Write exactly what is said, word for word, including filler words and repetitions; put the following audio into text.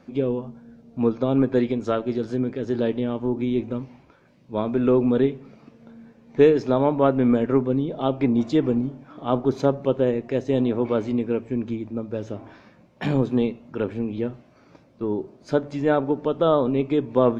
क्या हुआ मुल्तान में तहरीक इंसाफ के जलसे में कैसे लाइटें ऑफ हो गई एकदम, वहाँ पे लोग मरे। फिर इस्लामाबाद में मेट्रो बनी, आपके नीचे बनी, आपको सब पता है कैसे हनीफ अब्बासी ने करप्शन की, इतना पैसा उसने करप्शन किया। तो सब चीज़ें आपको पता होने के बावजूद